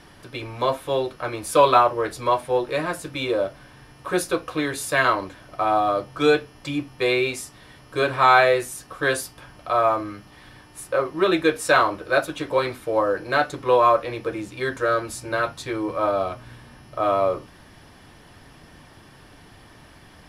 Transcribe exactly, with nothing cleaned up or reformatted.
to be muffled. I mean, so loud where it's muffled. It has to be a crystal clear sound. Uh, good deep bass, good highs, crisp, um, a really good sound. That's what you're going for. Not to blow out anybody's eardrums, not to uh, uh,